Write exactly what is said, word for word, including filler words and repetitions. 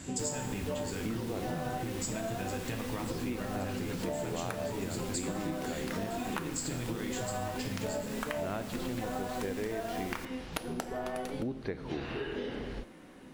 It's assembly, which is a it's selected as a demographic leads to migrations and changes. Naći ćemo se reči utehu.